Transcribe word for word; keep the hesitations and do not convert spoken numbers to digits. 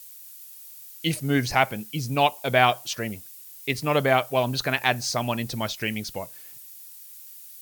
if moves happen, is not about streaming. It's not about, well, I'm just going to add someone into my streaming spot.